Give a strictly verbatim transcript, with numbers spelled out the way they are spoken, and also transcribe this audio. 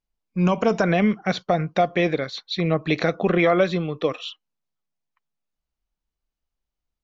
No pretenem espentar pedres, sinó aplicar corrioles i motors.